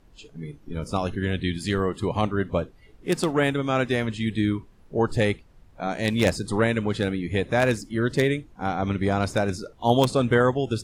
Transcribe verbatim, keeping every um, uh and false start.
I mean, you know, it's not like you're going to do zero to one hundred, but it's a random amount of damage you do or take. Uh, and yes, it's random which enemy you hit. That is irritating. Uh, I'm going to be honest. That is almost unbearable. This